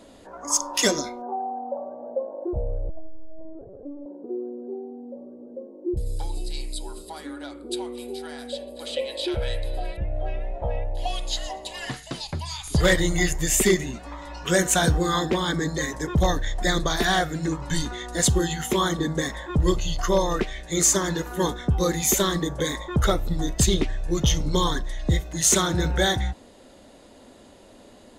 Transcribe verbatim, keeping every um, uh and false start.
It's a killer. Both teams were fired up, talking trash and pushing and shoving. One, two, three, four, five, six. Reading is the city. Glenside where I'm rhyming at. The park down by Avenue B, that's where you find him at. Rookie card, ain't signed the front, but he signed it back. Cut from the team, would you mind if we signed him back?